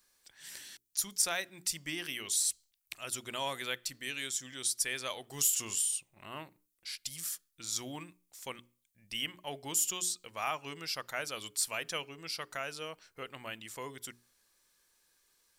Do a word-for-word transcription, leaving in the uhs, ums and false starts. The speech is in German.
Zu Zeiten Tiberius, also genauer gesagt Tiberius Julius Caesar Augustus, ja, Stiefsohn von dem Augustus, war römischer Kaiser, also zweiter römischer Kaiser, hört nochmal in die Folge zu